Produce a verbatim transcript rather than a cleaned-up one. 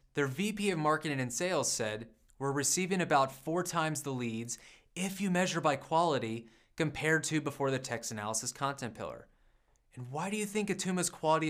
Their V P of Marketing and Sales said, "We're receiving about four times the leads if you measure by quality compared to before the text analysis content pillar." And why do you think Atuma's quality